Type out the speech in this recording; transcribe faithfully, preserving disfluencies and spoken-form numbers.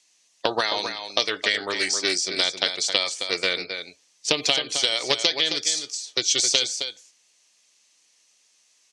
around, around other game, other releases, game releases and that, and type, that of type of stuff. And then, and then sometimes, sometimes uh, what's that uh, game what's that's, that game that's, that's just, just said, said